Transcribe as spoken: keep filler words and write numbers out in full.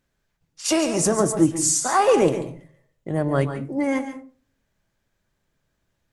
Jeez, that must be exciting. And I'm like, nah.